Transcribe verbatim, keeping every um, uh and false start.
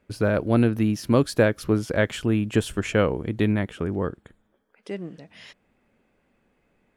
was that one of the smokestacks was actually just for show. It didn't actually work. It didn't.